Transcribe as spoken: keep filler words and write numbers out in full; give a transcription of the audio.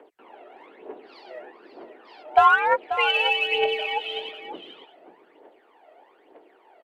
Starfish!